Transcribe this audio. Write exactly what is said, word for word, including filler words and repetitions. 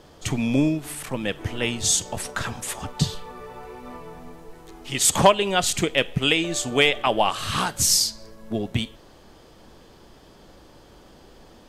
to move from a place of comfort. He's calling us to a place where our hearts will be